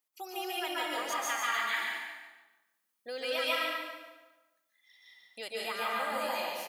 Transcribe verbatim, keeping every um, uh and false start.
พรุ่งนี้มีวันหยุดราชการนะรู้หรือยังหยุดยาวด้วย